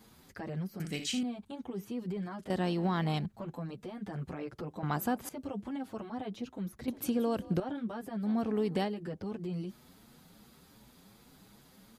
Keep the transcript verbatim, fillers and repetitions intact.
care nu sunt vecine, inclusiv din alte raioane. Concomitent, în proiectul comasat se propune formarea circumscripțiilor doar în baza numărului de alegători din listă.